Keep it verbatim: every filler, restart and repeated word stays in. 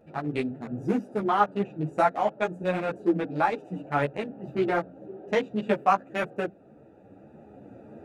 angehen kann. Systematisch, und ich sage auch ganz gerne dazu, mit Leichtigkeit endlich wieder technische Fachkräfte